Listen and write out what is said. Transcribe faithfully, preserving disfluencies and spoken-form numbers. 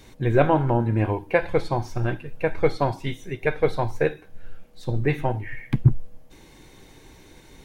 Les amendements numéros quatre cent cinq, quatre cent six et quatre cent sept sont défendus.